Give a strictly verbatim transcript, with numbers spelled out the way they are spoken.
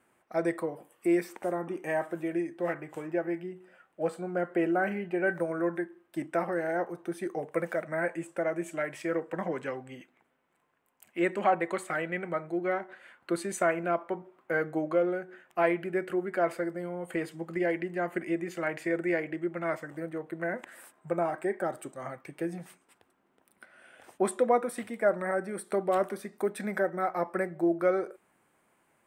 आ देखो इस तरह की ऐप जी तुहाडी खुल जाएगी। उसनूं मैं पहला ही जिहड़ा डाउनलोड किया होया है उस तुसीं ओपन करना है। इस तरह की स्लाइड शेयर ओपन हो जाऊगी। ये तुहाडे को साइन इन मंगूगा। तुसीं sign up Google I D के थ्रू भी कर सकते हो, फेसबुक की आई डी या फिर ये स्लाइड शेयर की आई डी भी बना सकते हो, जो कि मैं बना के कर चुका हाँ। ठीक है जी। उस तो बाद तुसीं की करना है जी, उस तो बाद तुसीं कुछ नहीं करना, अपने गूगल